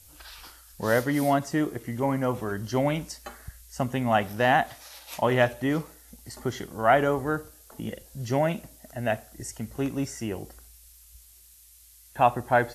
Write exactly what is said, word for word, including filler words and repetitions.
wherever you want to. If you're going over a joint, something like that, all you have to do is push it right over the joint, and that is completely sealed. Copper pipes